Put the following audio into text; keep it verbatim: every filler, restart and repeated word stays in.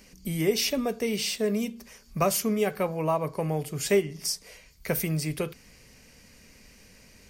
I eixa mateixa nit va somiar que volava com els ocells, que fins i tot